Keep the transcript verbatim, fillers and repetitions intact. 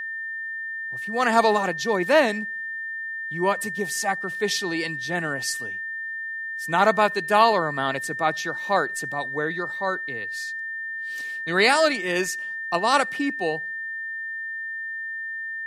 Well, if you want to have a lot of joy, then you ought to give sacrificially and generously. It's not about the dollar amount. It's about your heart. It's about where your heart is. The reality is, a lot of people